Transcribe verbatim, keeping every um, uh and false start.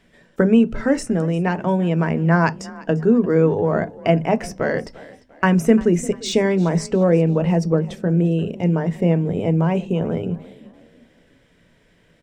For me personally, not only am I not a guru or an expert, I'm simply sharing my story and what has worked for me and my family and my healing.